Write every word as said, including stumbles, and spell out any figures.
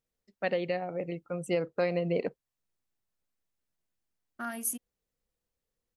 para ir a ver el concierto en enero. Ay, sí,